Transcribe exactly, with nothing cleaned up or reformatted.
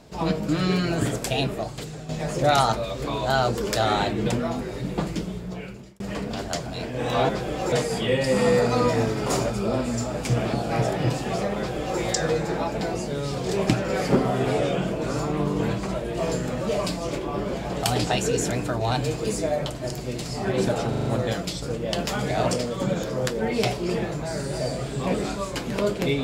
Mmm, this is painful. Draw. Oh god. God help me. Yeah. Calling Pisces, swing for one. One damage. Go.